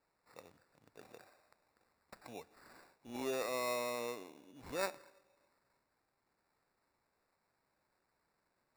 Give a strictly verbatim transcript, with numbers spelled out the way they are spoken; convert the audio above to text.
Вот. И э, я